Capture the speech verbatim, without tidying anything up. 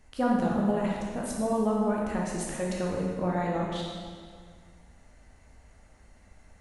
Yonder on the left, that small long white house is the hotel room, or our lodge.